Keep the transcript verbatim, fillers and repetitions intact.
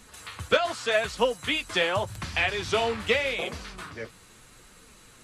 Bell says he'll beat Dale at his own game.